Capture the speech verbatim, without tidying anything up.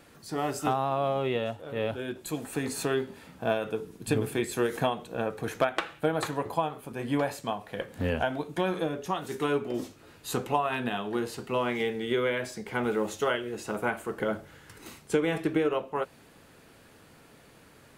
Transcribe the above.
So as the, oh, yeah, uh, yeah. the tool feeds through, uh, the timber feeds through, it can't uh, push back. Very much a requirement for the U S market. Yeah. And uh, Triton's a global supplier now. We're supplying in the U S and Canada, Australia, South Africa. So we have to build our product.